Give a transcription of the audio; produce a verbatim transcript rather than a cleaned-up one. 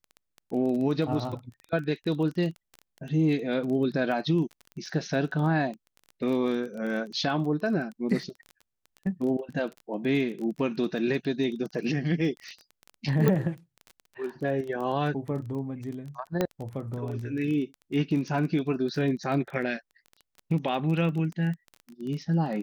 वो वो जब हाँ उसको हाँ पहली बार देखते हो बोलते हैं, अरे अ, वो बोलता है राजू, इसका सर कहाँ है? तो अ, श्याम बोलता है ना, वो तो सु- वो बोलता है, अबे ऊपर दो तल्ले पे देख, दो तल्ले पे। बोलता है यार, ऊपर दो मंजिल है। इंसान है। ऊपर दो तो बोलता मंजिल। नहीं, एक इंसान के ऊपर दूसरा इंसान खड़ा है। तो बाबूराव बोलता है, ये साला